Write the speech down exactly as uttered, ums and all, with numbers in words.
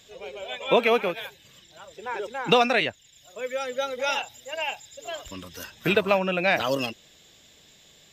Okay okay okay இதோ வந்துடுறேன் ஐயா. பில்டப்லாம் ஒன்றும் இல்லைங்க.